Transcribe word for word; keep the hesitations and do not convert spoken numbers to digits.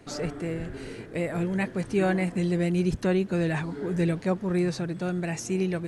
Este, eh, algunas cuestiones del devenir histórico de, las, de lo que ha ocurrido sobre todo en Brasil y lo que